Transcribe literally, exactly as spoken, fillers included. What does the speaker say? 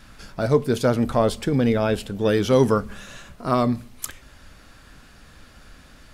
I hope this doesn't cause too many eyes to glaze over. Um,